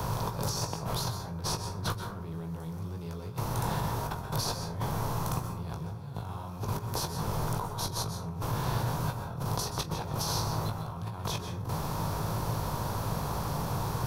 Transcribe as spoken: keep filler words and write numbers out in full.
and the settings will kind of be rendering linearly. Uh, so yeah, um, it's courses on uh, tips on how to